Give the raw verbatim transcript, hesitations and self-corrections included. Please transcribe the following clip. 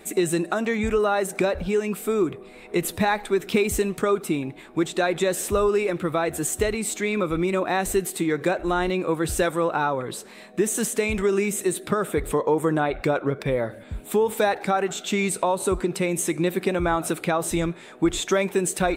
is an underutilized gut-healing food. It's packed with casein protein, which digests slowly and provides a steady stream of amino acids to your gut lining over several hours. This sustained release is perfect for overnight gut repair. Full-fat cottage cheese also contains significant amounts of calcium, which strengthens tight